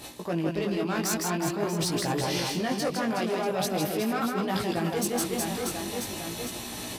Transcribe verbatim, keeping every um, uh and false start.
Con el premio Max a mejor musical, Nacho Cano ha llevado hasta IFEMA una gigantesca